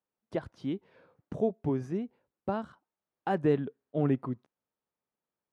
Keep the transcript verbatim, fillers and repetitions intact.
quartier proposé par Adèle. On l'écoute.